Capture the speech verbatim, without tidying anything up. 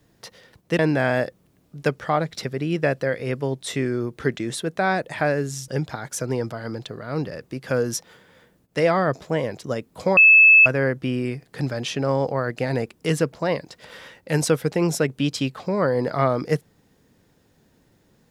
and that the productivity that they're able to produce with that has impacts on the environment around it because they are a plant. Like corn, whether it be conventional or organic, is a plant. And so for things like B T corn, um, it